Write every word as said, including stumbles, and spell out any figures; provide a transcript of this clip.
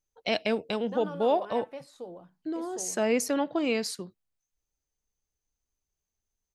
É, é, é um Não, não, não, robô? não é a Ou- pessoa. Pessoa. Nossa, esse eu não conheço.